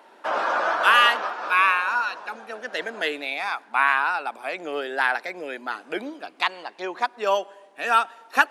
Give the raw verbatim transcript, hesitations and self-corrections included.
Bà, bà trong trong cái tiệm bánh mì này á, bà là phải người là là cái người mà đứng là canh là kêu khách vô, hiểu không? Khách